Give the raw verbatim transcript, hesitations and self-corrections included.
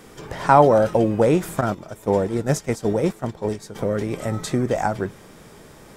power away from authority, in this case away from police authority, and to the average